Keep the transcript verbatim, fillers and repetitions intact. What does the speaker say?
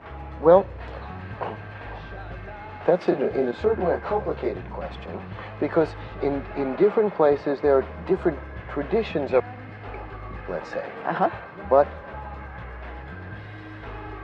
Well, that's in a, in a certain way a complicated question, because in, in different places there are different traditions of, let's say. Uh-huh. But